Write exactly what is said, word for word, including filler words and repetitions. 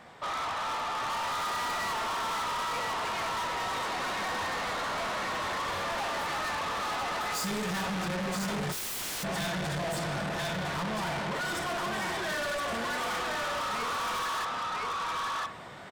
See what happens every time. I'm like,